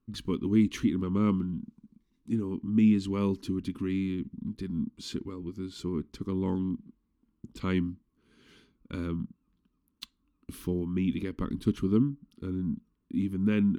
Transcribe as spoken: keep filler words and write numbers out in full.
about the way he treated my mum and, you know, me as well to a degree, didn't sit well with us. So it took a long time um, for me to get back in touch with him. And even then,